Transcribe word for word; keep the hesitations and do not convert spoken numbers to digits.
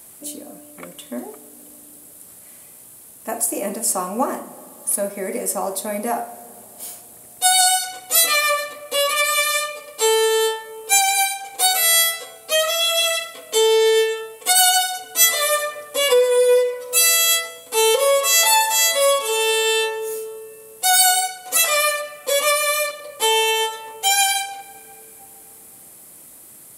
Gio, your turn. That's the end of song one. So here it is all joined up.